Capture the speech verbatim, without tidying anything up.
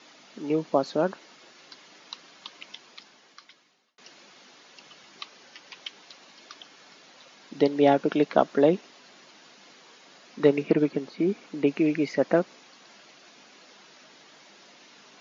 new password, then we have to click apply. Then here we can see DigiWiki setup.